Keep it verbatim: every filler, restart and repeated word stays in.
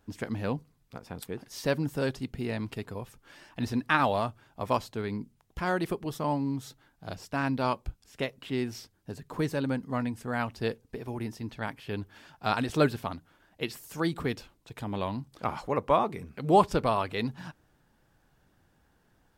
in Streatham Hill. That sounds good. seven thirty p.m. kickoff. And it's an hour of us doing parody football songs, uh, stand-up, sketches. There's a quiz element running throughout it, bit of audience interaction. Uh, and it's loads of fun. It's three quid to come along. Ah, oh, what a bargain. What a bargain.